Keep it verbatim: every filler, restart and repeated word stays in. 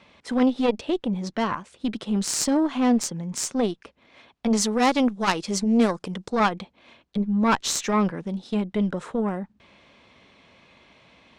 So when he had taken his bath, he became so handsome and sleek, and as red and white as milk and blood, and much stronger than he had been before.